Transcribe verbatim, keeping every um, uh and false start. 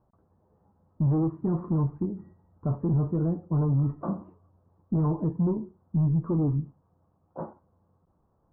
Il est aussi influencé par ses intérêts en linguistique et en ethnomusicologie.